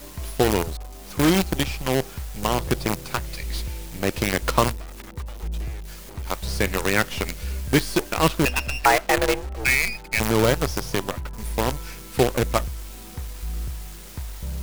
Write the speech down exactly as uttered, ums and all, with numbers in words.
funnels, through traditional marketing tactics, making a content. You have to send your reaction. This is actually by Emily. In the way, this is where I come from for a